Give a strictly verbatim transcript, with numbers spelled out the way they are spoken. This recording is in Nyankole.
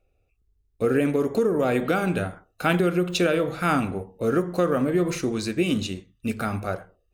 Orurembo rukuru rwa Uganda kandi orurikukirayo obuhango orurikukorerwamu eby'obushubuzi bingi ni Kampala.